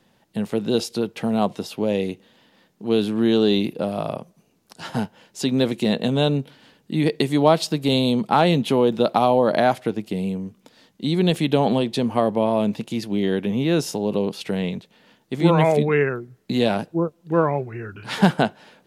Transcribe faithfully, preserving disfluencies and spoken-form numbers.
And for this to turn out this way was really uh, significant. And then you, if you watch the game, I enjoyed the hour after the game. Even if you don't like Jim Harbaugh and think he's weird, and he is a little strange. If you, we're if all you, weird. Yeah. We're, we're all weird.